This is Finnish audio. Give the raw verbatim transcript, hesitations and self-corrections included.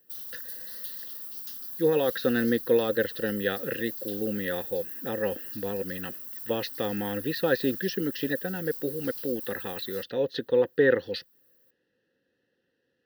Juha Laaksonen, Mikko Lagerström ja Riku Lumiaho Aro valmiina vastaamaan visaisiin kysymyksiin. Ja tänään me puhumme puutarha-asioista otsikolla Perhos.